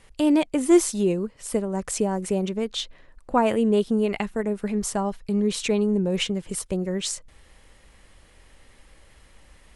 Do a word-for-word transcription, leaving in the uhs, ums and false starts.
"Anna, is this you?" said Alexey Alexandrovitch, quietly making an effort over himself and restraining the motion of his fingers.